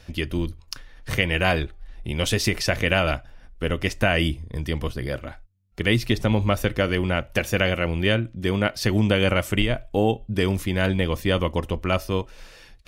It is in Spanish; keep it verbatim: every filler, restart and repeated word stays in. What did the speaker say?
inquietud general, y no sé si exagerada, pero que está ahí en tiempos de guerra. ¿Creéis que estamos más cerca de una tercera guerra mundial, de una segunda guerra fría o de un final negociado a corto plazo